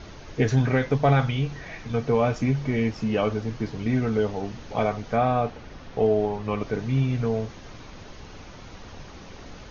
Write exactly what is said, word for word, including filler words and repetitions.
Es un reto para mí, no te voy a decir que si a veces empiezo un libro, lo dejo a la mitad o no lo termino,